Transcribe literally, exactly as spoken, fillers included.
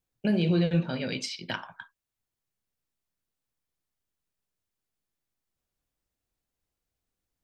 那你会跟朋友一起打吗？